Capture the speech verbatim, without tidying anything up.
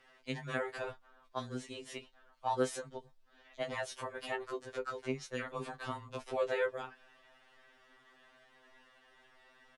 In America, all is easy, all is simple, and as for mechanical difficulties, they are overcome before they arrive.